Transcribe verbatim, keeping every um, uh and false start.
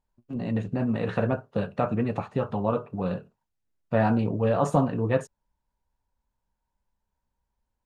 ان فيتنام الخدمات بتاعت البنيه التحتيه اتطورت و... فيعني واصلا الوجهات